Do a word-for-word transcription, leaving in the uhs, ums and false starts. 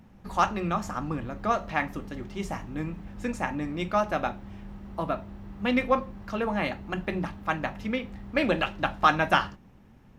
คอร์สหนึ่งเนาะสามหมื่นแล้วก็แพงสุดจะอยู่ที่แสนนึงซึ่งแสนนึงนี่ก็จะแบบเอาแบบไม่นึกว่าเขาเรียกว่าไงอ่ะมันเป็นดัดฟันแบบที่ไม่ไม่เหมือนดัดดัดฟันนะจ๊ะ